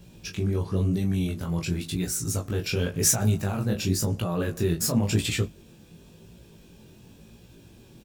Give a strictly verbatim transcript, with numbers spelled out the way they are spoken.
ochronnymi, tam oczywiście jest zaplecze sanitarne, czyli są toalety, są oczywiście środki